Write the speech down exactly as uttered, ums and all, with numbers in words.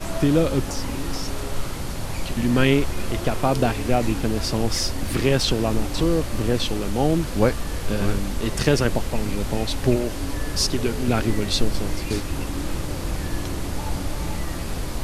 T'es là optimiste que l'humain est capable d'arriver à des connaissances vraies sur la nature, vraies sur le monde, ouais. Euh, ouais. est très importante, je pense, pour ce qui est devenu la révolution scientifique.